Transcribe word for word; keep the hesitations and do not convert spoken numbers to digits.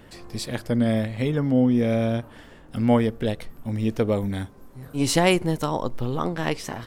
Het is echt een uh, hele mooie, uh, een mooie plek om hier te wonen. Je zei het net al, het belangrijkste